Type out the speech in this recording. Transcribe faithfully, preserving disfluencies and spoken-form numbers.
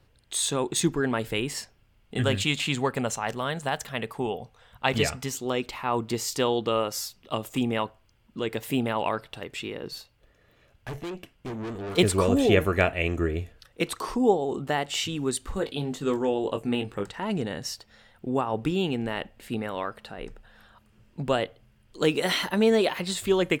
so super in my face. Mm-hmm. Like she's she's working the sidelines. That's kind of cool. I just yeah. disliked how distilled a, a female like a female archetype she is. I think it wouldn't work it's as well cool. if she ever got angry. It's cool that she was put into the role of main protagonist while being in that female archetype. But like I mean like I just feel like they